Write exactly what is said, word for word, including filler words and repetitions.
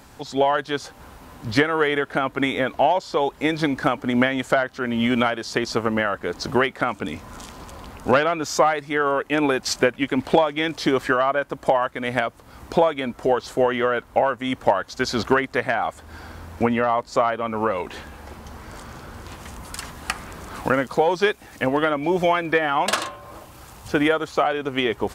Largest generator company and also engine company manufacturer in the United States of America. It's a great company. Right on the side here are inlets that you can plug into if you're out at the park, and they have plug-in ports for you at R V parks. This is great to have when you're outside on the road. We're going to close it and we're going to move on down to the other side of the vehicle.